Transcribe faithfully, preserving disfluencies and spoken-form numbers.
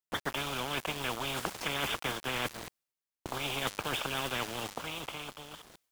Purdue, the only thing that we ask is that we have personnel that will clean tables,